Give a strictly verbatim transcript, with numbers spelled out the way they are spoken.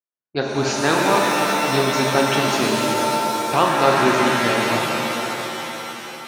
Jak błysnęła między tańczącymi, tam nagle zniknęła.